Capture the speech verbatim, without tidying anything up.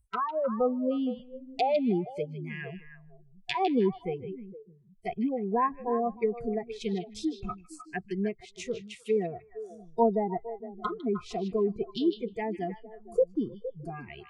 I'll believe anything now. Anything. That you'll raffle off your collection of teapots at the next church fair, or that I shall go to Egypt as a cookie guide.